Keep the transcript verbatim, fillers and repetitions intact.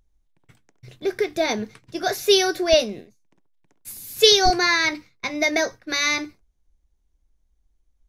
Look at them. You got seal twins. Seal Man and the Milkman.